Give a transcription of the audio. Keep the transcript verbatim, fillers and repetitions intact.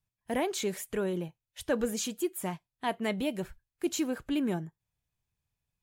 Раньше их строили, чтобы защититься от набегов кочевых племен.